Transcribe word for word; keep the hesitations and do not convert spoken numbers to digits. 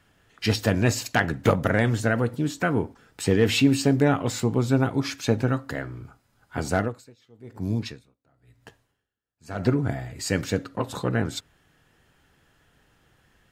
že jste dnes v tak dobrém zdravotním stavu. Především jsem byla osvobozena už před rokem a za rok se člověk může zotavit. Za druhé jsem před odchodem